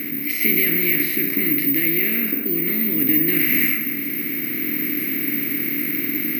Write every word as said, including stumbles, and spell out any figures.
Ces dernières se comptent d'ailleurs au nombre de neuf.